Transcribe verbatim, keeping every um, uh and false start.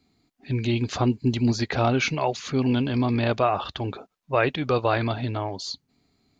Hingegen fanden die musikalischen Aufführungen immer mehr Beachtung, weit über Weimar hinaus.